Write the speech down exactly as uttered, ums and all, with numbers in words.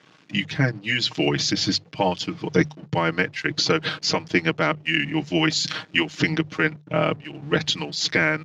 you can use voice. This is part of what they call biometrics. So something about you, your voice, your fingerprint, uh, your retinal scan,